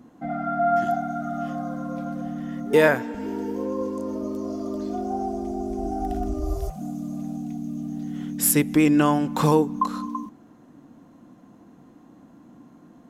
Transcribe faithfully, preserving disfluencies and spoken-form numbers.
Yeah. Sipping on coke.